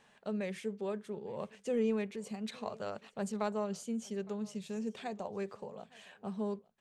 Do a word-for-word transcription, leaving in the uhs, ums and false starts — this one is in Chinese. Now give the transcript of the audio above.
呃美食博主，就是因为之前炒的乱七八糟的新奇的东西实在是太倒胃口了，然后